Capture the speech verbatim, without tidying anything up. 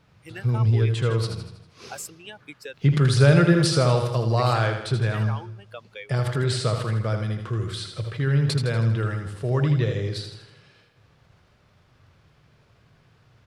whom he had chosen. He presented himself alive to them after his suffering by many proofs, appearing to them during forty days